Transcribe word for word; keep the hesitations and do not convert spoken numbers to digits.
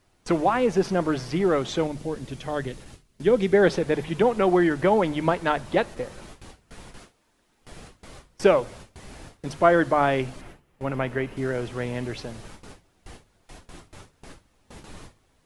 So why is this number zero so important to target? Yogi Berra said that if you don't know where you're going, you might not get there. So, inspired by one of my great heroes, Ray Anderson,